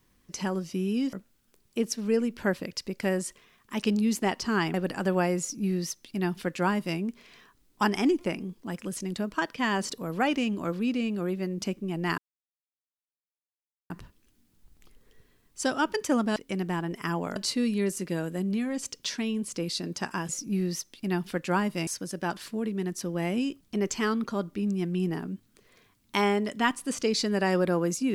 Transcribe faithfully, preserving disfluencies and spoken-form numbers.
Tel Aviv, it's really perfect because I can use that time I would otherwise use, you know, for driving on anything like listening to a podcast or writing or reading or even taking a nap. So up until about in about an hour, two years ago, the nearest train station to us used, you know, for driving was about forty minutes away in a town called Binyamina. And that's the station that I would always use.